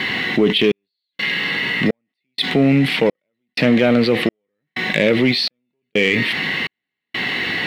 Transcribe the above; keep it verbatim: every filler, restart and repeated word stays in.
which is one teaspoon for every ten gallons of water every single day.